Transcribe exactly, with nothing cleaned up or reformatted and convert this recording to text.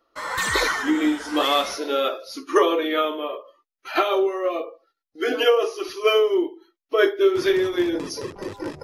Yunismasana, Supranayama, power up, Vinyasa flow, fight those aliens.